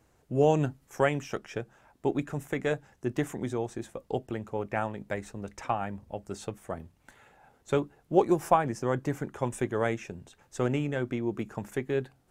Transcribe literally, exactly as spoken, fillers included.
one frame structure, but we configure the different resources for uplink or downlink based on the time of the subframe. So what you'll find is there are different configurations. So an E N O B will be configured